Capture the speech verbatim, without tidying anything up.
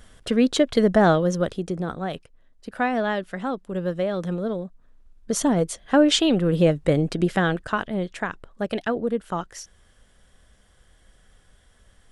To reach up to the bell was what he did not like. To cry aloud for help would have availed him little. Besides, how ashamed would he have been to be found caught in a trap, like an outwitted fox.